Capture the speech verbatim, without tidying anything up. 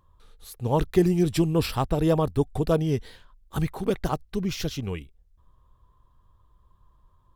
স্নরকেলিংয়ের জন্য সাঁতারে আমার দক্ষতা নিয়ে আমি খুব একটা আত্মবিশ্বাসী নই।